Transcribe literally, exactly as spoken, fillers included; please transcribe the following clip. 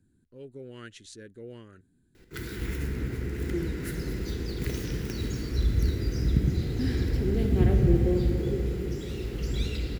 Oh, go on, she said, go on. 정말 바람 불고